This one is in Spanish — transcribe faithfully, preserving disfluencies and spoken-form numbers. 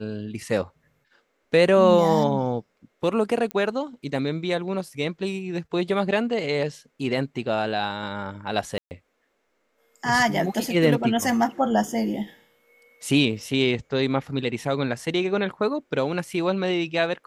liceo. Ya. Pero por lo que recuerdo, y también vi algunos gameplay después yo más grande, es idéntica a la, a la serie. Ah, Es ya, muy entonces tú lo conoces idéntico. más por la serie. Sí, sí, estoy más familiarizado con la serie que con el juego, pero aún así igual me dediqué a ver